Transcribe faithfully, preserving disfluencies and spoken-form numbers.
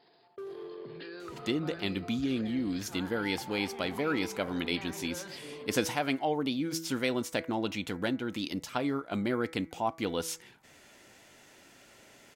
and being used in various ways by various government agencies. It says, having already used surveillance technology to render the entire American populace